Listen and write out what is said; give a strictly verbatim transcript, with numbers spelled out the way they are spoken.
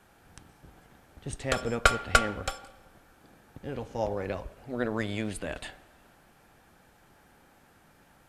Just tap it up with the hammer and it'll fall right out. We're going to reuse that.